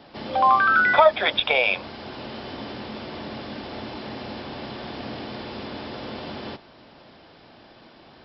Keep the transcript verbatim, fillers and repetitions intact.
Cartridge game.